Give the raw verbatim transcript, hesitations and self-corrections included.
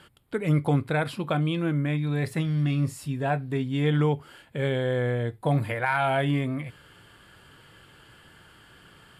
encontrar su camino en medio de esa inmensidad de hielo eh, congelada ahí en...